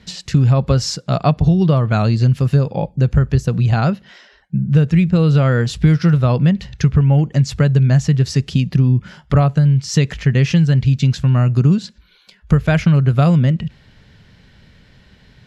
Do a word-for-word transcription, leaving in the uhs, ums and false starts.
to help us uh, uphold our values and fulfill all the purpose that we have. The three pillars are spiritual development, to promote and spread the message of Sikhi through Purathan Sikh traditions and teachings from our gurus. Professional development,